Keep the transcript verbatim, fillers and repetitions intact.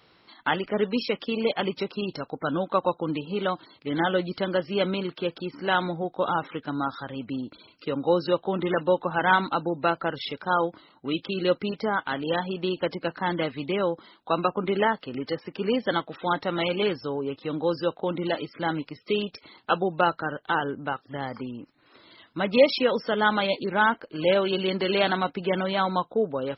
Alikaribisha kile alichokiita kupanuka kwa kundi hilo linalojitangazia milki ya Kiislamu huko Afrika Magharibi. Kiongozi wa kundi la Boko Haram Abu Bakar Shekau wiki iliyopita aliahidi katika kanda ya video kwamba kundi lake litasikiliza na kufuata maelezo ya kiongozi wa kundi la Islamic State Abu Bakar al-Baghdadi. Majeshi ya usalama ya Iraq leo yaliendelea na mapigano yao makubwa ya